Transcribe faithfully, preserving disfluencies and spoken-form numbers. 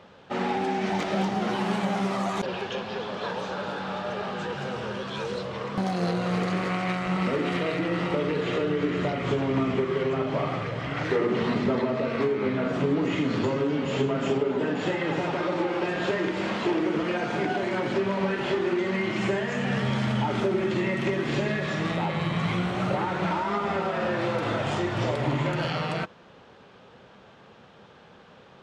Znowu atakuje, ponieważ musi zwolnić, trzymać się wewnętrznej, jest atak od wewnętrznej, który Wysomiarski przegrał w tym momencie drugie miejsce, a kto będzie nie pierwszy? Tak, tak, ale za szybko opuszczone.